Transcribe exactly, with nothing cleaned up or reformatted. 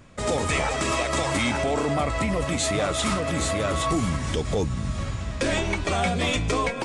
Y por martinoticias y noticias punto com. Tempranito.